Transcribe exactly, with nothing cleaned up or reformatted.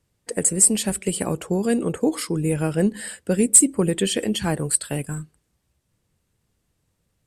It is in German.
Als wissenschaftliche Autorin und Hochschullehrerin beriet sie politische Entscheidungsträger.